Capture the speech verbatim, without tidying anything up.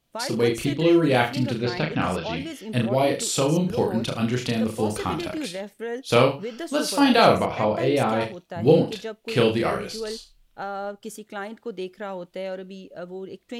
the way people are reacting to this technology and why it's so important to understand the full context. So, let's find out about how A I won't kill the artists. किसी client को देख रहा होता है और अभी वो एक